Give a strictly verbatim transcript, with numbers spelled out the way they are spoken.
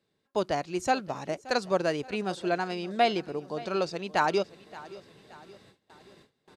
poterli salvare, trasbordati prima sulla nave Mimbelli per un controllo sanitario